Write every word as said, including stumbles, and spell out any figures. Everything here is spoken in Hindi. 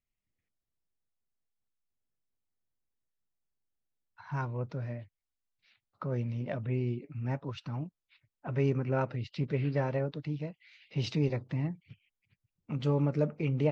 हाँ वो तो है. कोई नहीं, अभी मैं पूछता हूँ. अभी मतलब आप हिस्ट्री पे ही जा रहे हो तो ठीक है, हिस्ट्री रखते हैं. जो मतलब इंडिया